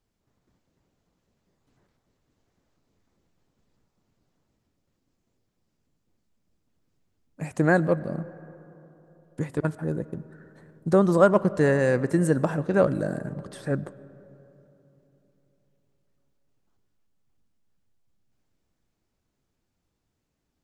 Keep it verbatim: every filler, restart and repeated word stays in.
احتمال برضه اه. في احتمال في حاجه زي كده. انت وانت صغير بقى كنت بتنزل البحر وكده ولا ما كنتش بتحبه؟